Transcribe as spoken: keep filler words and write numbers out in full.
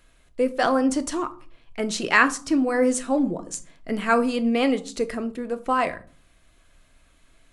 They fell into talk, and she asked him where his home was and how he had managed to come through the fire.